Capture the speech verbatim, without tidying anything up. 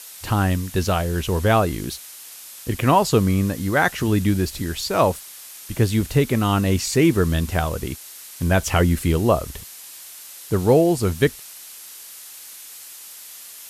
time, desires, or values. It can also mean that you actually do this to yourself because you've taken on a saver mentality, and that's how you feel loved. The roles of victim